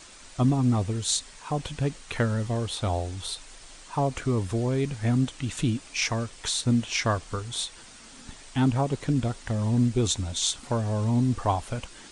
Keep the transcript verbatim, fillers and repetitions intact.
Among others, how to take care of ourselves, how to avoid and defeat sharks and sharpers, and how to conduct our own business for our own profit